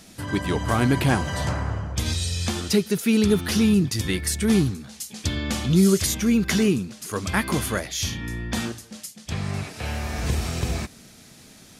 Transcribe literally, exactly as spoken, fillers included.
with your Prime account. Take the feeling of clean to the extreme. New Extreme Clean from Aquafresh.